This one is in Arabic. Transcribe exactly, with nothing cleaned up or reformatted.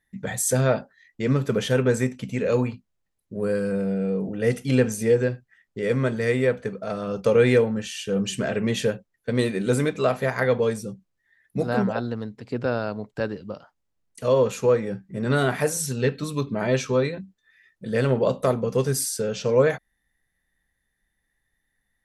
بحسها يا اما بتبقى شاربة زيت كتير قوي و... واللي هي تقيلة بزيادة، يا اما اللي هي بتبقى طرية ومش مش مقرمشة، فاهم؟ لازم يطلع فيها حاجة بايظة. لا يا ممكن بقى. معلم، انت كده مبتدئ بقى. اه شوية يعني، انا حاسس اللي هي بتظبط معايا شوية، اللي هي لما بقطع البطاطس شرايح